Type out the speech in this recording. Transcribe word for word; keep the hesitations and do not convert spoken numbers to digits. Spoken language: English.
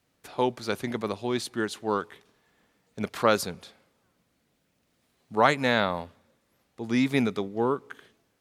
hope as I think about the Holy Spirit's work in the present. Right now, believing that the work